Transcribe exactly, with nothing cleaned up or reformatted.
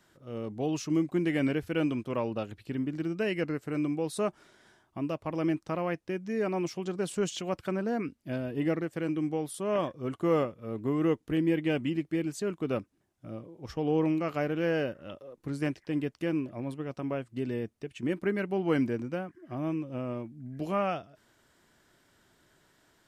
болушу мүмкүн деген референдум тууралуу дагы пикирин билдирди да. Эгер референдум болсо анда парламент тарабайт деди. Анан ушул жерде сөз чыгып аткан эле, эгер референдум болсо, өлкө көбүрөөк премьерге бийлик берилсе өлкөдө, ошол орунга кайра эле президенттиктен кеткен Алмазбек Атамбаев келет депчи. Мен премьер болбойм деди да. Анан буга